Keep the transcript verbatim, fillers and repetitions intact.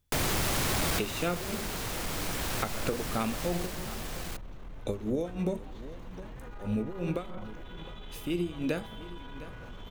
eshapu, akatobo ka muhogo, oruwombo, omubumba, firinda.